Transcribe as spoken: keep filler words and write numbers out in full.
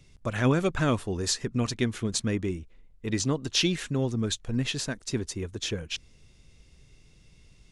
But however powerful this hypnotic influence may be, it is not the chief nor the most pernicious activity of the Church.